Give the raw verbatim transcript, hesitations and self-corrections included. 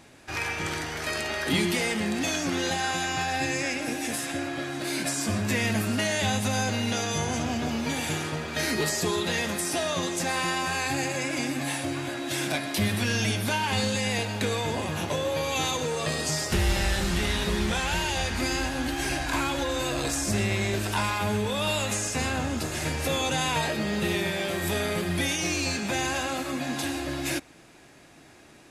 You gave me new life, something I've never known. Was holding on so tight, I can't believe I let go. Oh, I was standing my ground, I was safe, I was sound. Thought I'd never be bound.